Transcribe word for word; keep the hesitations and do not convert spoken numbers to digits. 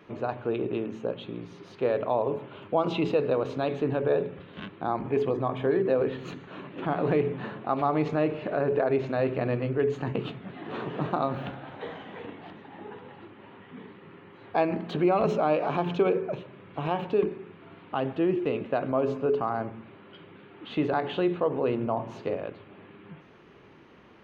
exactly it is that she's scared of. Once she said there were snakes in her bed. Um, this was not true. There was apparently a mummy snake, a daddy snake, and an Ingrid snake. um, and to be honest, I, I have to, I have to, I do think that most of the time she's actually probably not scared.